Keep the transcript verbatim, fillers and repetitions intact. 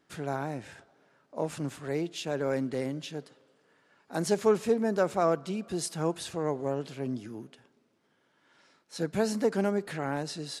life, often fragile or endangered, and the fulfillment of our deepest hopes for a world renewed. The present economic crisis